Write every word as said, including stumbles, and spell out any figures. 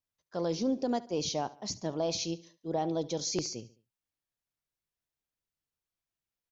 que la Junta mateixa estableixi durant l'exercici.